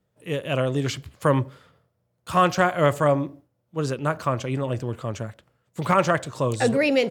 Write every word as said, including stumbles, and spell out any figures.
at our leadership from contract or from, what is it? Not contract. You don't like the word contract. From contract to close. Agreement